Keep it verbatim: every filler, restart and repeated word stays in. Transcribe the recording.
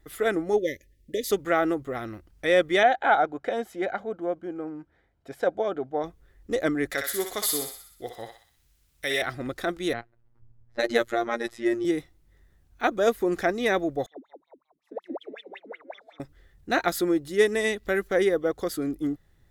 frɛ no mower de so bra no bra no. Ɛyɛ beaeɛ a agokansie ahodoɔ binom te sɛ bɔɔdobɔ ne mmirikatuo kɔ so wɔ hɔ. Ɛyɛ ahomeka bea. Sɛdeɛ prama no tie nie. Abɛɛfo nkanea bobɔ hɔ. Na asomdwie ne pɛrepɛyɛ bɛkɔ so